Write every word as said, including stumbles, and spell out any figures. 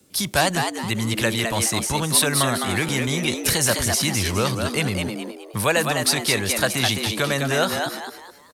Keypad, des mini-claviers pensés pour une seule main et le gaming, très apprécié des joueurs de M M O. Voilà donc ce qu'est le stratégique Commander.